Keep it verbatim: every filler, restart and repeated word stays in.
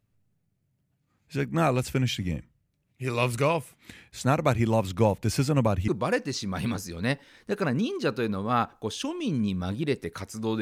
He's like, nah, let's finish the game. He loves golf. It's not about he loves golf. This isn't about he. バレてしまいますよね。だから忍者というのはこう庶民に紛れて活動で